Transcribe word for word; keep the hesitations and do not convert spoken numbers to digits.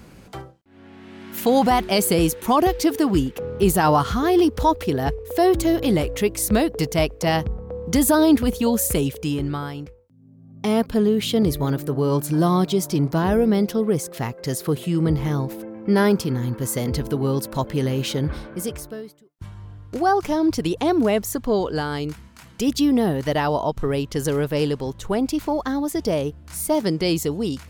Forbat S A's product of the week is our highly popular photoelectric smoke detector, designed with your safety in mind. Air pollution is one of the world's largest environmental risk factors for human health. ninety-nine percent of the world's population is exposed to... Welcome to the M-Web support line. Did you know that our operators are available twenty-four hours a day, seven days a week